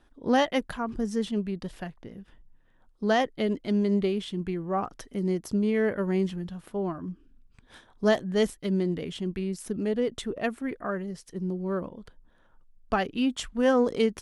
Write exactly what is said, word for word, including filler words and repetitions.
Let a composition be defective. Let an emendation be wrought in its mere arrangement of form. Let this emendation be submitted to every artist in the world. By each will its